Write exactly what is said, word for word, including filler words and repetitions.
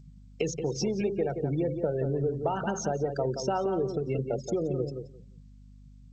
Es posible que la cubierta de nubes bajas haya causado desorientación en los